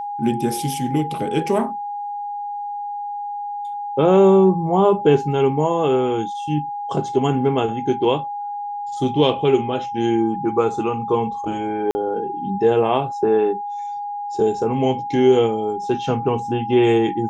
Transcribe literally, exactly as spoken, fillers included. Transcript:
le dessus sur l'autre. Et toi? Euh, moi, personnellement, euh, je suis pratiquement du même avis que toi. Surtout après le match de, de Barcelone contre euh, Inter, là, c'est, c'est, ça nous montre que euh, cette Champions League est, est